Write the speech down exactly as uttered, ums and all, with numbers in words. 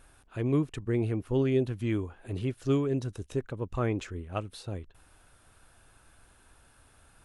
I moved to bring him fully into view, and he flew into the thick of a pine tree, out of sight.